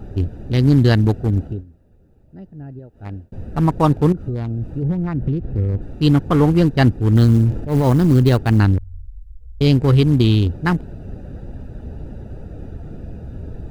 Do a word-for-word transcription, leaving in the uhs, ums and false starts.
และเงินเดือนบ่คุ้มกินในขณะเดียวกันกรรมกรขนเครื่องอยู่โรงงานผลิตเกิดที่นครหลวงเวียงจันทน์ผู้หนึ่งก็เว้าในมือเดียวกันนั้นเองก็เห็นดีนำ